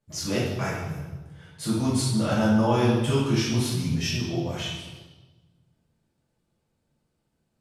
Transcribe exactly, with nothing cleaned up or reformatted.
zu enteignen, zugunsten einer neuen türkisch-muslimischen Oberschicht.